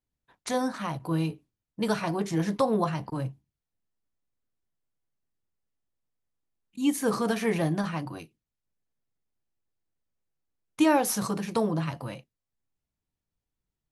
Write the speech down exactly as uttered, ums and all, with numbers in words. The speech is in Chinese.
真海龟，那个海龟指的是动物海龟。第一次喝的是人的海龟，第二次喝的是动物的海龟。